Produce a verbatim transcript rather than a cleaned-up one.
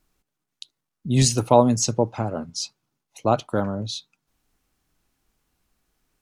Use the following simple patterns: flat grammars